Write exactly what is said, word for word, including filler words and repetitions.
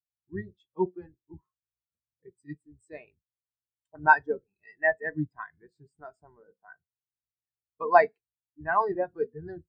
reach, open. Oof, it's it's insane. I'm not joking, and that's every time. It's just not some of the time. But like, not only that, but then there's